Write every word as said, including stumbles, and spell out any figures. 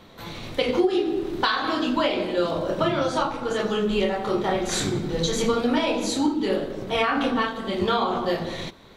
Per cui parlo di quello, poi non lo so che cosa vuol dire raccontare il Sud, cioè secondo me il Sud è anche parte del Nord.